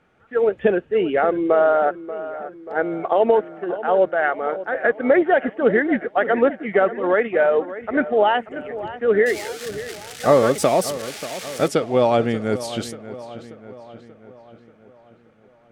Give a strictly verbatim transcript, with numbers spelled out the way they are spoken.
Still in Tennessee. I'm uh, I'm almost to Alabama. I, it's amazing I can still hear you. Like, I'm listening to you guys on the radio. I'm in Pulaski. I can still hear you. Oh, that's awesome. That's a, well, I mean, that's just.